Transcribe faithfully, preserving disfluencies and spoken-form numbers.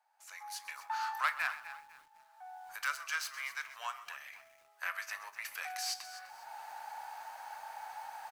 things new. Right now. It doesn't just mean that one day everything will be fixed.